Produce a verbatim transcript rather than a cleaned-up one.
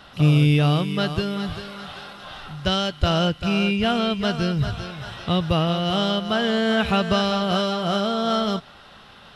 की आमद दाता की आमद अबा मरहबा।